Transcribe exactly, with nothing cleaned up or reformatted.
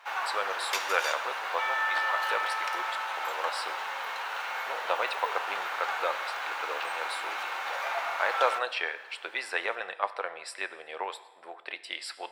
с вами рассуждали об этом в одном из октябрьских выпусков моего рассылки. Ну, давайте пока примем как данность для продолжения рассуждения. А это означает, что весь заявленный авторами исследований рост двух третей сводного